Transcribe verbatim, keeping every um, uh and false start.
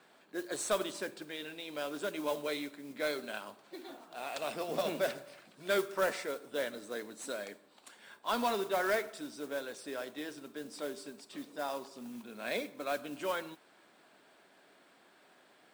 As somebody said to me in an email, there's only one way you can go now. Uh, and I thought, well, no pressure then, as they would say. I'm one of the directors of L S E Ideas and have been so since two thousand eight, but I've been joined